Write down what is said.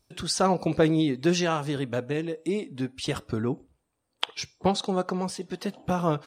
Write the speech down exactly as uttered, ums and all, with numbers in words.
Tout ça en compagnie de Gérard Véry-Babel et de Pierre Pelot. Je pense qu'on va commencer peut-être par